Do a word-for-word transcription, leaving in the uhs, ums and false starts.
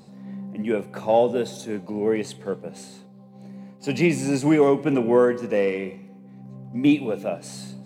and you have called us to a glorious purpose. So Jesus, as we open the word today, meet with us.